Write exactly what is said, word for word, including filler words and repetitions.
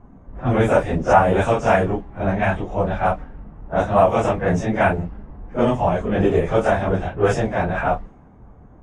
ทางบริษัทเห็นใจและเข้าใจลูกพนักงานทุกคนนะครับแต่ทางเราก็จำเป็นเช่นกันก็ต้องขอให้คุณอดิเรกเข้าใจทางบริษัทด้วยเช่นกันนะครับ